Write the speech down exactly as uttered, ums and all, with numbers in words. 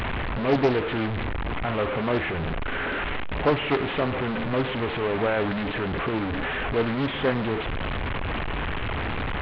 mobility and locomotion. Posture is something most of us are aware we need to improve. Whether you send it